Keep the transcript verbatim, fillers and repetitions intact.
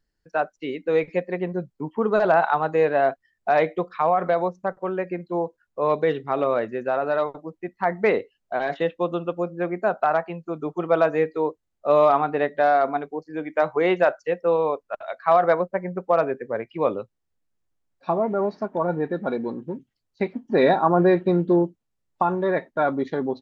চাচ্ছি, তো এক্ষেত্রে কিন্তু দুপুরবেলা আমাদের আহ, আহ, একটু খাওয়ার ব্যবস্থা করলে কিন্তু ও, বেশ ভালো হয়, যে যারা যারা উপস্থিত থাকবে আহ, শেষ পর্যন্ত প্রতিযোগিতা, তারা কিন্তু দুপুরবেলা যেহেতু আহ, আমাদের একটা মানে প্রতিযোগিতা হয়ে যাচ্ছে, তো আহ, খাওয়ার ব্যবস্থা কিন্তু করা যেতে পারে, কি বলো? খাবার ব্যবস্থা করা যেতে পারে বন্ধু। সেক্ষেত্রে আমাদের কিন্তু ফান্ডের একটা বিষয়বস্তু